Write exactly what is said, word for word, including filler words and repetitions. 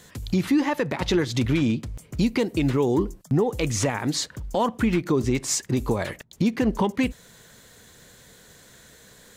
If you have a bachelor's degree, you can enroll, no exams or prerequisites required. You can complete